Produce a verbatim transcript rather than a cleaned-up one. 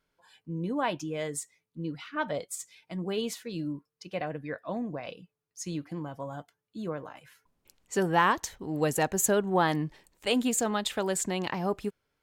new ideas, new habits, and ways for you to get out of your own way so you can level up your life. So that was episode one. Thank you so much for listening. I hope you